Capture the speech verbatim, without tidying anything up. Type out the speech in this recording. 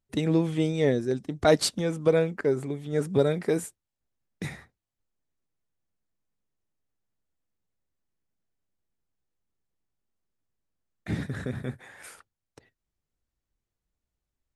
tem luvinhas, ele tem patinhas brancas, luvinhas brancas.